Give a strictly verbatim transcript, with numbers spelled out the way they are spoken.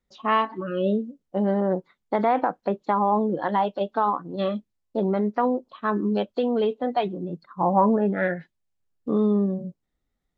ชาติไหมเออจะได้แบบไปจองหรืออะไรไปก่อนไงเห็นมันต้องทำ เวตติ้ง ลิสต์ ตั้งแต่อยู่ในท้องเลยนะอืม